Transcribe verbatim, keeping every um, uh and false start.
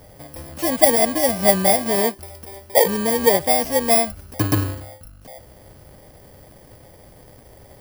现在蓝队很蛮横，你们有发现吗？